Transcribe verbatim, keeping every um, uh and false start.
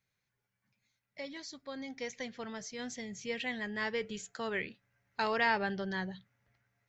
Ellos suponen que esta información se encierra en la nave Discovery, ahora abandonada.